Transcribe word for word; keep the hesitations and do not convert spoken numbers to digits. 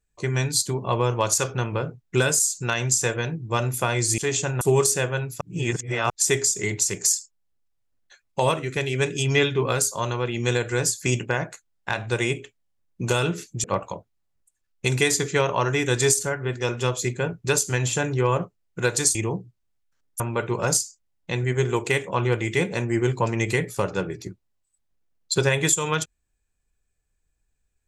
documents to our WhatsApp number plus nine seven one five zero four seven five six eight six. Or you can even email to us on our email address feedback at the rate gulf dot com. In case if you are already registered with Gulf Job Seeker, just mention your register number to us and we will locate all your detail and we will communicate further with you. So thank you so much.